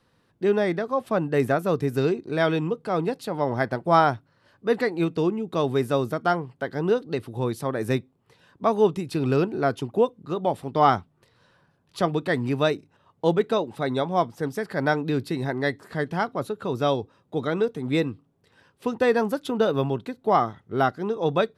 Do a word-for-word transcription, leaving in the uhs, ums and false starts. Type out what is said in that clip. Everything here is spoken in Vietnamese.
Điều này đã góp phần đẩy giá dầu thế giới leo lên mức cao nhất trong vòng hai tháng qua, bên cạnh yếu tố nhu cầu về dầu gia tăng tại các nước để phục hồi sau đại dịch, bao gồm thị trường lớn là Trung Quốc gỡ bỏ phong tỏa. Trong bối cảnh như vậy, OPEC cộng phải nhóm họp xem xét khả năng điều chỉnh hạn ngạch khai thác và xuất khẩu dầu của các nước thành viên. Phương Tây đang rất trông đợi vào một kết quả là các nước OPEC